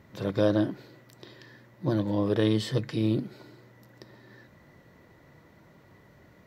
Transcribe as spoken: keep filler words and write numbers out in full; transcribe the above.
otra cara. Bueno, como veréis aquí